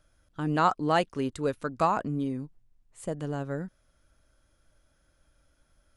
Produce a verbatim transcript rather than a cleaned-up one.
"I'm not likely to have forgotten you," said the lover.